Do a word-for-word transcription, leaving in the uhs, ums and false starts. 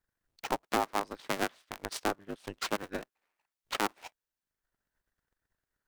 çok daha fazla şeyler istiyor. Mesela biliyorsun Kore'de çok